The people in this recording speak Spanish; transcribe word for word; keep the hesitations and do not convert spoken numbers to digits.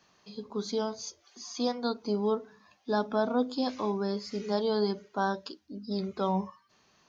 Ejecución, siendo Tyburn la parroquia o vecindario de Packington.